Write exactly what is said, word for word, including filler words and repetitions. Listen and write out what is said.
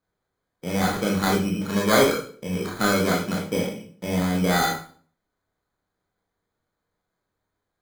and asked them how did you become a writer, and it's kind of like my thing, and uh,